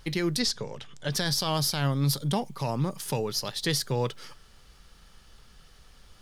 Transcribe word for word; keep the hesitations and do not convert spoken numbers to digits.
Radio Discord at srsounds.com forward slash Discord